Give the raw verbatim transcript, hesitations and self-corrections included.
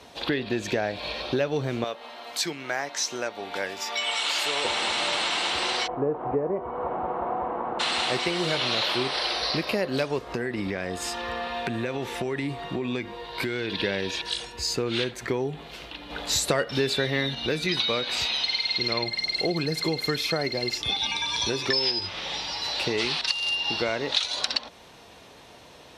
upgrade this guy, level him up to max level, guys. So let's get it. I think we have enough food. Look at level thirty, guys. But level forty will look good, guys. So let's go start this right here. Let's use bucks, you know. Oh, let's go first try, guys. Let's go. Okay, we got it.